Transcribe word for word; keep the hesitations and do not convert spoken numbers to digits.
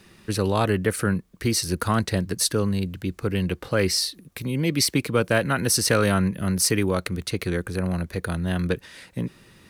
There's a lot of different pieces of content that still need to be put into place. Can you maybe speak about that? Not necessarily on, on CityWalk in particular, because I don't want to pick on them, but in